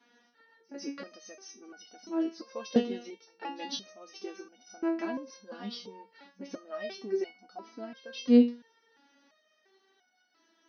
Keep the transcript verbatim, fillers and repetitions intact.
Also ihr könnt das jetzt, wenn man sich das mal so vorstellt, ihr seht einen Menschen vor sich, der so mit so einer ganz leichten, mit so einem leichten gesenkten Kopf vielleicht da steht.